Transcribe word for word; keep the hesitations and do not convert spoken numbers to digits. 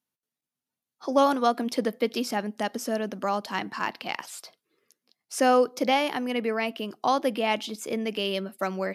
Hello and welcome to the fifty-seventh episode of the Brawl Time podcast. So today I'm going to be ranking all the gadgets in the game from where